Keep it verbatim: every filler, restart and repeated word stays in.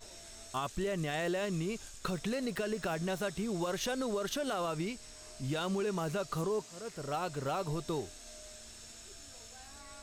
आपल्या न्यायालयांनी खटले निकाली काढण्यासाठी वर्षानुवर्ष लावावी, यामुळे माझा खरोखरच राग राग होतो.